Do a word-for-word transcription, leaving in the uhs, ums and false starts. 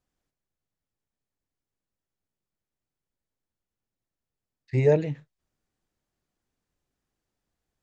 Sí, dale.